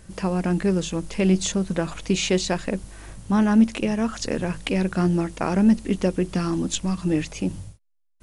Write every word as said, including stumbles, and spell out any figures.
თავარანგელოზმა მთელი ცოდნა ღვთის შესახებ, მან ამით კი არ აღწერა, კი არ განმარტა, არამედ პირდაპირ დაამოწმა ღმერთი.